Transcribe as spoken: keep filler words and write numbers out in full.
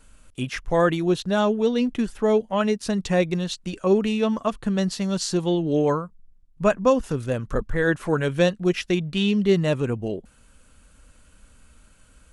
Each party was now willing to throw on its antagonist the odium of commencing a civil war, but both of them prepared for an event which they deemed inevitable.